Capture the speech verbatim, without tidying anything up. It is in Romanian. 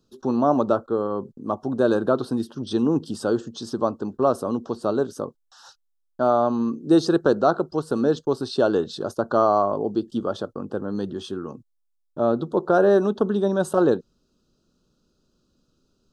spun, mamă, dacă mă apuc de alergat o să-mi distrug genunchii sau eu știu ce se va întâmpla sau nu pot să alerg sau... Um, deci, repet, dacă poți să mergi, poți să și alergi. Asta ca obiectiv, așa, pe un termen mediu și lung. Uh, după care nu te obligă nimeni să alergi.